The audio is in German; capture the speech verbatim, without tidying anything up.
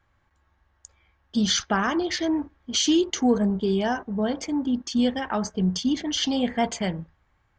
Die spanischen Skitourengeher wollten die Tiere aus dem tiefen Schnee retten.